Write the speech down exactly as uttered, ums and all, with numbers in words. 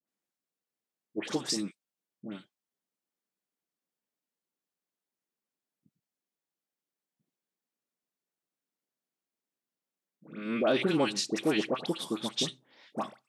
Je trouve que c'est une... Ouais. Bah écoute, moi, cette fois, j'ai pas trop ce ressenti. Enfin,